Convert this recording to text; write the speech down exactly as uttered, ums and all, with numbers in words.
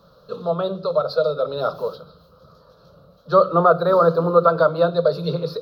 un momento para hacer determinadas cosas. Yo no me atrevo en este mundo tan cambiante para decir que es